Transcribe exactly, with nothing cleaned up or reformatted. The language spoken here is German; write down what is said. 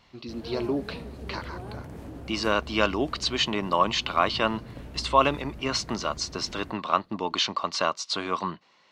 und diesen Dialogcharakter. Dieser Dialog zwischen den neun Streichern ist vor allem im ersten Satz des dritten Brandenburgischen Konzerts zu hören.